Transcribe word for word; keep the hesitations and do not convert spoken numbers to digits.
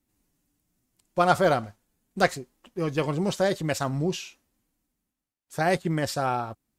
που αναφέραμε. Εντάξει, ο διαγωνισμός θα έχει μέσα μους, θα έχει μέσα